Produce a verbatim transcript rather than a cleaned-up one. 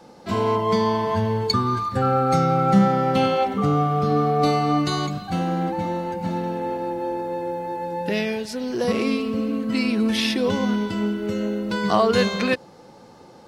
There's a lady who's sure all it glitters